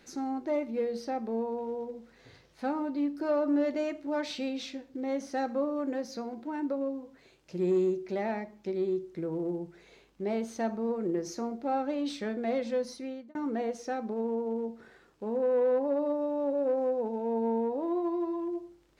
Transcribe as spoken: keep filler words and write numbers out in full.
Sont des vieux sabots, fendus comme des pois chiches, mes sabots ne sont point beaux. Clic, clac, clic, clou. Mes sabots ne sont pas riches, mais je suis dans mes sabots. Oh, oh, oh, oh.